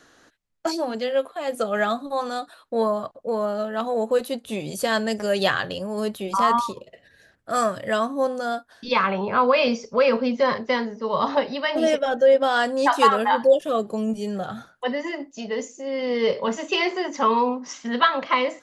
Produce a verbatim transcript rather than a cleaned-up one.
我就是快走，然后呢，我我然后我会去举一下那个哑铃，我会举一下铁，嗯，然后呢，哑铃啊，我也是，我也会这样这样子做。一般女生对吧对吧？你举的是多少公斤的？我这是举的是，我是先是从十磅开始。